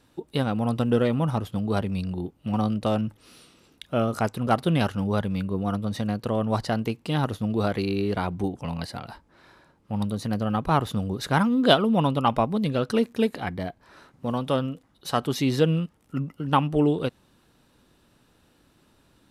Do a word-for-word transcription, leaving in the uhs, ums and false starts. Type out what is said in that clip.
Ya nggak, mau nonton Doraemon harus nunggu hari Minggu, mau nonton uh, kartun-kartun ya harus nunggu hari Minggu, mau nonton sinetron Wah Cantiknya harus nunggu hari Rabu kalau nggak salah. Mau nonton sinetron apa harus nunggu. Sekarang enggak, lu mau nonton apapun tinggal klik-klik ada. Mau nonton satu season enam puluh eh,